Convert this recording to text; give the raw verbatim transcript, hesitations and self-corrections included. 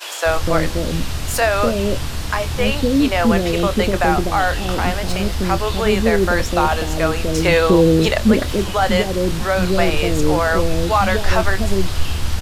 So important. So I think, you know, when people think about art and climate change, probably their first thought is going to, you know, like flooded roadways or water-covered